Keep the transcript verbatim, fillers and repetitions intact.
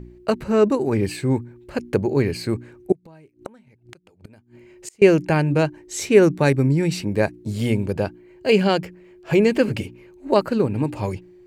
ꯑꯐꯕ ꯑꯣꯏꯔꯁꯨ ꯐꯠꯇꯕ ꯑꯣꯏꯔꯁꯨ ꯎꯄꯥꯏ ꯑꯃꯍꯦꯛꯇ ꯇꯧꯗꯨꯅ ꯁꯦꯜ ꯇꯥꯟꯕ ꯁꯦꯜ ꯄꯥꯏꯕ ꯃꯤꯑꯣꯏꯁꯤꯡꯗ ꯌꯦꯡꯕꯗ ꯑꯩꯍꯥꯛ ꯍꯩꯅꯗꯕꯒꯤ ꯋꯥꯈꯜꯂꯣꯟ ꯑꯃ ꯐꯥꯎꯏ ꯫